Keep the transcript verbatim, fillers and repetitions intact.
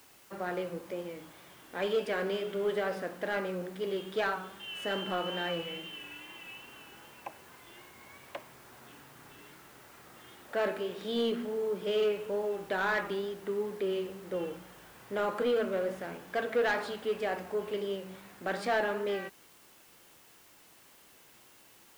वाले होते हैं। आइए जाने दो हज़ार सत्रह में उनके लिए क्या संभावनाएं हैं। कर्क, ही, हु, हे, हो, डा, डी, डू, डे, डो। नौकरी और व्यवसाय, कर्क राशि के जातकों के लिए वर्षारंभ में